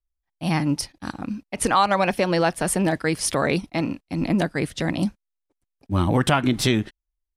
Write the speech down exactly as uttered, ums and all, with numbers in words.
And um, it's an honor when a family lets us in their grief story and in their grief journey. Well, we're talking to